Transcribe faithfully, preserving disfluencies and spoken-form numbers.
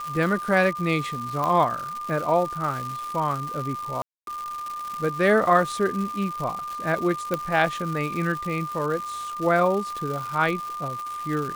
Democratic nations are, at all times, fond of equality. But there are certain epochs at which the passion they entertain for it swells to the height of fury.